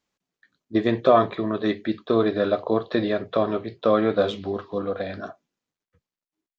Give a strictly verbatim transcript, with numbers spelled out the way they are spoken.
Diventò anche uno dei pittori della corte di Antonio Vittorio d'Asburgo-Lorena.